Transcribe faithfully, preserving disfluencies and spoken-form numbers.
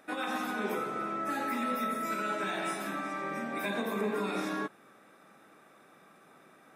Рубашку так любит страдать, и готов рубашку.